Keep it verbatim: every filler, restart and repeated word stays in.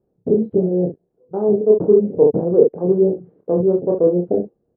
police two hundred now you know police for private thousand thousand four thousand five